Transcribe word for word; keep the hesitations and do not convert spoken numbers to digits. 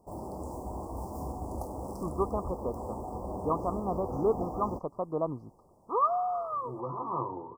Sous aucun prétexte. Et on termine avec le bon plan de cette fête de la musique. Oh wow.